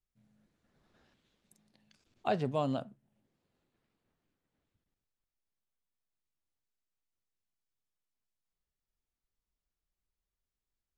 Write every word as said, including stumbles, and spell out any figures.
Acaba ona